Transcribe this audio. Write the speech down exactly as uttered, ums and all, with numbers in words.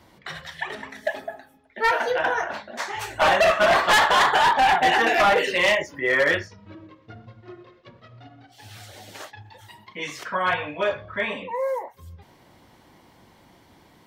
I know. It's just by chance, Beers. He's crying whipped cream.